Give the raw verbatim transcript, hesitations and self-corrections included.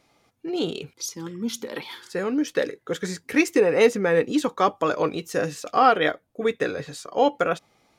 Niin. Se on mysteeri. Se on mysteeri, koska siis Kristinen ensimmäinen iso kappale on itse asiassa aaria kuvitteellisessa oopperassa,